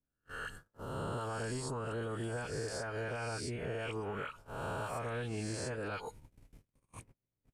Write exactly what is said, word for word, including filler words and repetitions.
Barrerismo ergel hori da desagerrarazi behar duguna, Nafarroaren indizea delako.